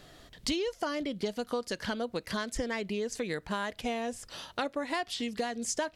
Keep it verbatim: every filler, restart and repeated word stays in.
Do you find it difficult to come up with content ideas for your podcast? Or perhaps you've gotten stuck